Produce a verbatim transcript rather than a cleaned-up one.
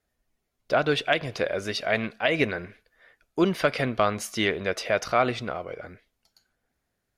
Dadurch eignete er sich einen eigenen, unverkennbaren Stil in der theatralischen Arbeit an.